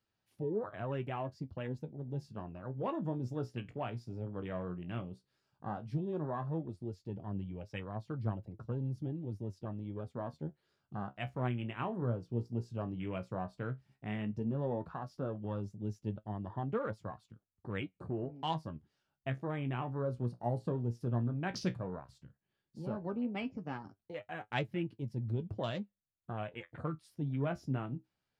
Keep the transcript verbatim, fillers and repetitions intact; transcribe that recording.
four L A Galaxy players that were listed on there. One of them is listed twice, as everybody already knows. Uh, Julian Araujo was listed on the U S A roster. Jonathan Klinsmann was listed on the U S roster. Uh, Efrain Alvarez was listed on the U S roster. And Danilo Acosta was listed on the Honduras roster. Great, cool, awesome. Efrain Alvarez was also listed on the Mexico roster. So, yeah, what do you make of that? I think it's a good play. Uh, it hurts the U S none.